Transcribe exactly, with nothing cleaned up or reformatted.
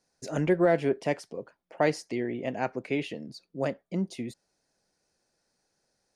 His undergraduate textbook, "Price Theory and Applications", went into